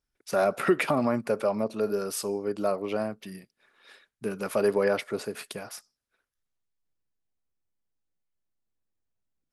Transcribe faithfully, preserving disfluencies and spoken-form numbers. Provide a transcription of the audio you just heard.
Ça peut quand même te permettre là, de sauver de l'argent puis de, de faire des voyages plus efficaces.